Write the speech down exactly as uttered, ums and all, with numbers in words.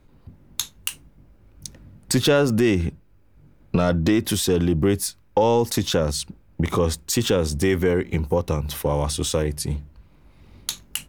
Teachers Day na day to celebrate all teachers because teachers dey very important for our society.